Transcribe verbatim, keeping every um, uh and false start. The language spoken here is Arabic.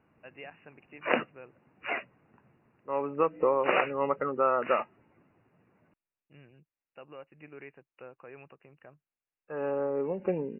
دي احسن بكتير بالنسبه لك. اه بالظبط اه يعني هو مكانه ده ده امم طب لو هتدي له ريت تقيمه تقييم كام؟ آه ممكن